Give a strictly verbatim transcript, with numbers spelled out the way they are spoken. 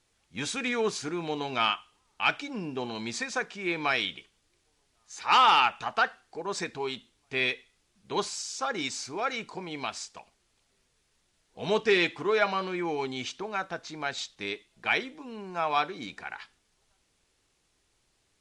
ゆすりをする者が商人の店先へ参り、さあ叩き殺せと言ってどっさり座り込みますと、表へ黒山のように人が立ちまして外聞が悪いから、